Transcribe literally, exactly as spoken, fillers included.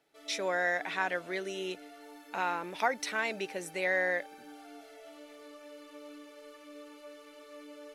Shore had a really um, hard time because they're